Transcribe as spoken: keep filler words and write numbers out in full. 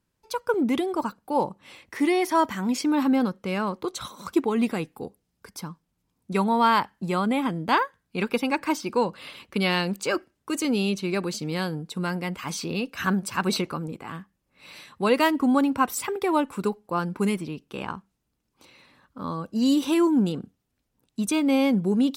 조금 느린 것 같고 그래서 방심을 하면 어때요? 또 저기 멀리가 있고 그쵸? 영어와 연애한다? 이렇게 생각하시고 그냥 쭉 꾸준히 즐겨보시면 조만간 다시 감 잡으실 겁니다. 월간 굿모닝 팝 삼 개월 구독권 보내드릴게요. 어, 이혜웅님, 이제는 몸이